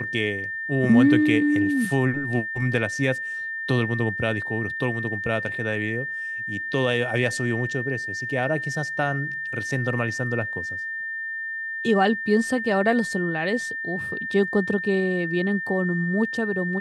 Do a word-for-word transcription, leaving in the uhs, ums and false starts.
Porque hubo un momento en que el Mm. full boom de las I As, todo el mundo compraba discos duros, todo el mundo compraba tarjeta de video y todo había subido mucho de precio. Así que ahora quizás están recién normalizando las cosas. Igual piensa que ahora los celulares, uff, yo encuentro que vienen con mucha, pero